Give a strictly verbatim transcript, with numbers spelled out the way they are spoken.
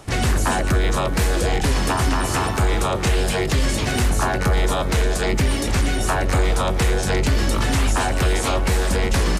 I dream of music. I dream of music. I dream of music. I dream of music. I dream of music.